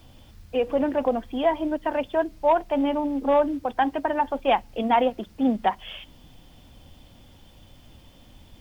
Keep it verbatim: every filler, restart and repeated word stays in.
eh, fueron reconocidas en nuestra región por tener un rol importante para la sociedad en áreas distintas.